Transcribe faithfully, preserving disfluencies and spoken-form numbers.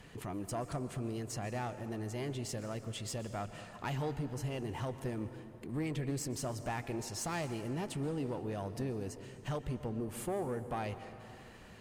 from. It's all coming from the inside out. And then as Angie said, I like what she said about, I hold people's hand and help them reintroduce themselves back into society. And that's really what we all do, is help people move forward by